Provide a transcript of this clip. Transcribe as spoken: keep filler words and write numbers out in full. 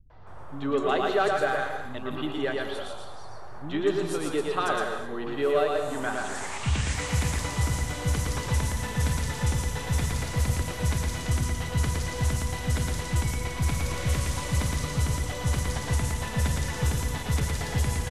Do a light jack back and repeat the exercise. Do this until you get tired or you feel like you're mastering.